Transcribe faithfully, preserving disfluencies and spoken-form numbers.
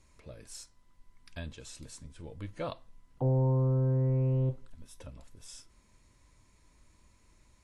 place and just listening to what we've got. And let's turn off this